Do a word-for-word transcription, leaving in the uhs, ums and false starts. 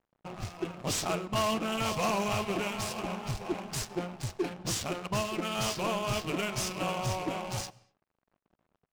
مسلمان با عبدالله مسلمان با عبدالله